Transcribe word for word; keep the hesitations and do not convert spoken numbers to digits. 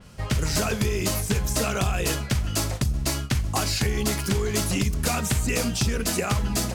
Ржавеет цепь в сарае, ошейник твой летит ко всем чертям.